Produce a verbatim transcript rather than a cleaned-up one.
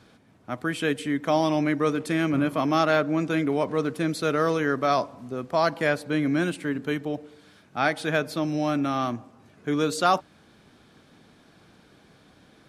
I appreciate you calling on me, Brother Tim. And if I might add one thing to what Brother Tim said earlier about the podcast being a ministry to people, I actually had someone um, who lives south